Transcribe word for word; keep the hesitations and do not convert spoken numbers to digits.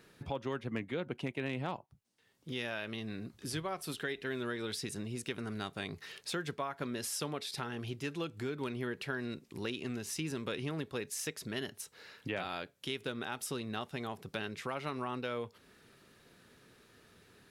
Paul George have been good, but can't get any help. Yeah, I mean, Zubats was great during the regular season. He's given them nothing. Serge Ibaka missed so much time. He did look good when he returned late in the season, but he only played six minutes. Yeah. Uh, gave them absolutely nothing off the bench. Rajon Rondo,